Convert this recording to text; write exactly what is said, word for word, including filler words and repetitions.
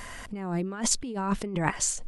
Now I must be off and dress.